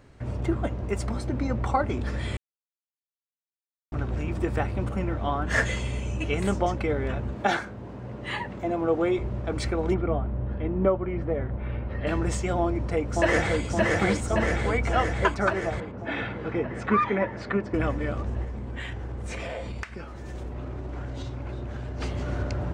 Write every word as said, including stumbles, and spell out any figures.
What are you doing? It's supposed to be a party. I'm gonna leave the vacuum cleaner on in the bunk area. And I'm gonna wait, I'm just gonna leave it on. And nobody's there. And I'm gonna see how long it takes. Long it takes. Long it takes. I'm gonna wake up and turn it on. Okay, Scoot's gonna, Scoot's gonna help me out.